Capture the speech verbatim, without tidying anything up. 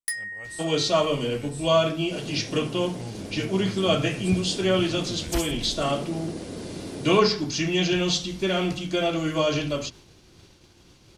U S A velmi nepopulární, ať již proto, že urychlila deindustrializaci Spojených států, doložku přiměřenosti, která nutí Kanadu vyvážet například